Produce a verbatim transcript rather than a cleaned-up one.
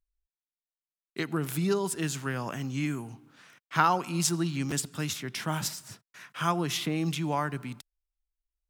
It reveals Israel and you, how easily you misplace your trust, how ashamed you are to be